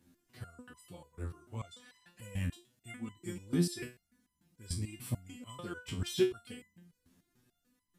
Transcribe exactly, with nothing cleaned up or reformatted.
character flaw, whatever it was, and it would elicit this need from the other to reciprocate.